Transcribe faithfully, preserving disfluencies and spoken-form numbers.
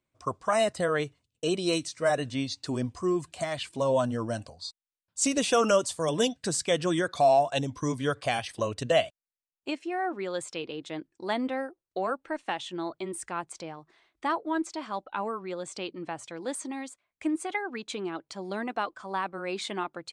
proprietary eighty-eight strategies to improve cash flow on your rentals. See the show notes for a link to schedule your call and improve your cash flow today. If you're a real estate agent, lender, or professional in Scottsdale that wants to help our real estate investor listeners, consider reaching out to learn about collaboration opportunities